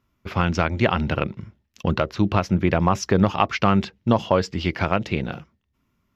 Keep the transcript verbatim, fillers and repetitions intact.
gefallen, sagen die anderen. Und dazu passen weder Maske noch Abstand noch häusliche Quarantäne.